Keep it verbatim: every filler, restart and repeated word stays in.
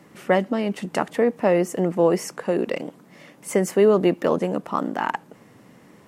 I've read my introductory post on voice coding, since we will be building upon that.